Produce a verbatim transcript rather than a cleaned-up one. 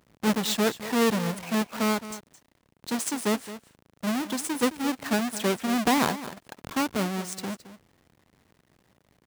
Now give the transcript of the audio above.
with a short coat and his hair cropped, just as if, you know, just as if he had come straight from the bath, Papa used to.